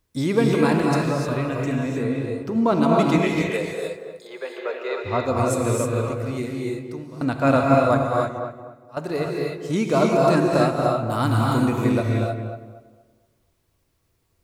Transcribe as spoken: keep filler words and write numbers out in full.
Event manager ಪರಿಣತಿಯ ಮೇಲೆ ತುಂಬಾ ನಂಬಿಕೆ ಇದೆ. ಈವೆಂಟ್ ಬಗ್ಗೆ ಭಾಗವಹಿಸಿದವರ ಪ್ರತಿಕ್ರಿಯೆ ತುಂಬಾ ನಕಾರಾತ್ಮಕವಾಗಿದೆ. ಆದ್ರೆ ಹೀಗಾಗುತ್ತೆ ಅಂತ ನಾನು ಅನ್ಕೊಂಡಿರ್ಲಿಲ್ಲ.